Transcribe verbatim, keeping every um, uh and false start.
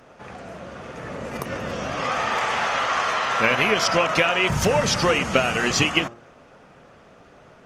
And he has struck out eight four straight batters. He gets